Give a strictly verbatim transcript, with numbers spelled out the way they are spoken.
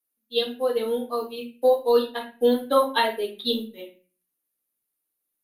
Tiempo de un obispo hoy adjunto al de Quimper.